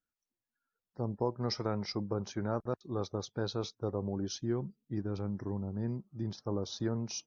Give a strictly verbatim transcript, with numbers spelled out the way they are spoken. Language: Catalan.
Tampoc no seran subvencionades les despeses de demolició i desenrunament d'instal·lacions